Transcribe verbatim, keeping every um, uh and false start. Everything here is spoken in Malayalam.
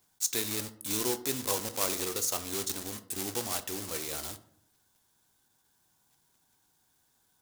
ഓസ്ട്രേലിയൻ യൂറോപ്യൻ ഭൗമപാളികളുടെ സംയോജനവും രൂപമാറ്റവും വഴിയാണ്